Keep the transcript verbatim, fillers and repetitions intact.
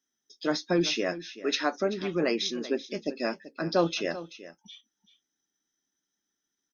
Thesprotia, which had friendly relations with Ithaca and Dulichia.